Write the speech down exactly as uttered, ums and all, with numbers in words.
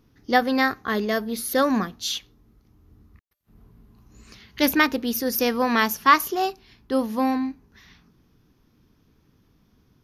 لاوینا I love you so much. قسمت بیست و سه از فصل دوم